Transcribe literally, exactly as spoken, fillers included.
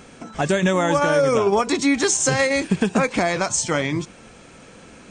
I don't know where Whoa, I was going with that. What did you just say? Okay, that's strange.